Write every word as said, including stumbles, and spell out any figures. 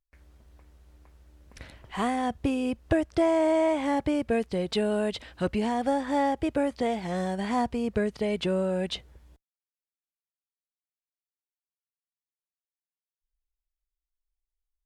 Happy birthday, happy birthday, George. Hope you have a happy birthday, have a happy birthday, George.